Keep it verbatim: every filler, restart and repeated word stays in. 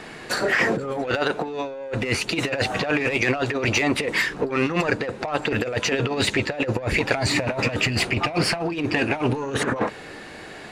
Odată cu deschiderea Spitalului Regional de Urgențe, un număr de paturi de la cele două spitale va fi transferat la acel spital sau integral se va